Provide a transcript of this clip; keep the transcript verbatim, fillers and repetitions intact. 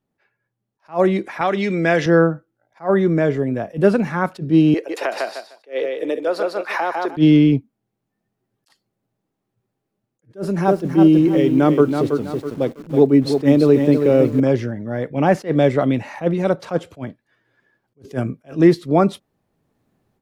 How are you, how do you measure, how are you measuring that? It doesn't have to be a test, okay? And it doesn't have to be, it doesn't have to be a numbered system, system like what we standardly think of measuring, right? When I say measure, I mean, have you had a touch point with them at least once